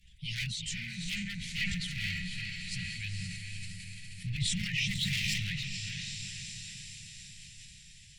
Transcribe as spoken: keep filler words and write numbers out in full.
He has two hundred fighters for you, said Grenville, for we saw a ship in his sight.